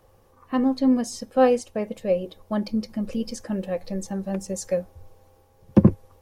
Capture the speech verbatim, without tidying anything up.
Hamilton was surprised by the trade, wanting to complete his contract in San Francisco.